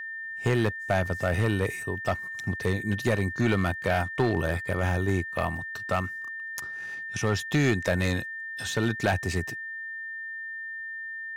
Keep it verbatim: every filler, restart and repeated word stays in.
hellepäivä tai helleilta, mutta ei nyt järin kylmäkään, tuulee ehkä vähän liikaa, mutta tota, jos olisi tyyntä, niin jos sä nyt lähtisit